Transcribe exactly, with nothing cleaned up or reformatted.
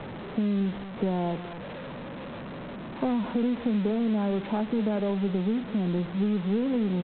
He's dead. Oh, listen, Dan and I were talking about over the weekend is we've really